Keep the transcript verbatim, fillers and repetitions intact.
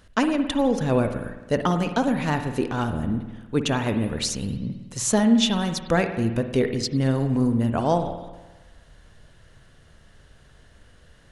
I am told, however, that on the other half of the island, which I have never seen, the sun shines brightly, but there is no moon at all.